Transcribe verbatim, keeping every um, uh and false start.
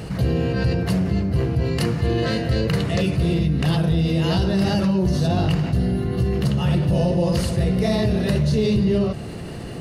Eikin harria de rosa, ai povos de guerre chinyo.